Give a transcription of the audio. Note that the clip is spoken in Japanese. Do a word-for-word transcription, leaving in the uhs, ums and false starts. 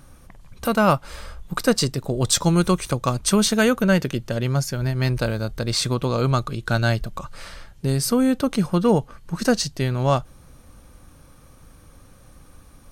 ただ僕たちってこう落ち込む時とか調子が良くない時ってありますよね。メンタルだったり仕事がうまくいかないとかで、そういう時ほど僕たちっていうのは